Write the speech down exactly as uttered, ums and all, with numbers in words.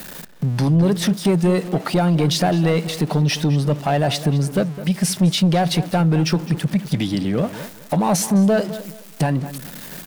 Bunları Türkiye'de okuyan gençlerle işte konuştuğumuzda, paylaştığımızda bir kısmı için gerçekten böyle çok ütopik gibi geliyor. Ama aslında yani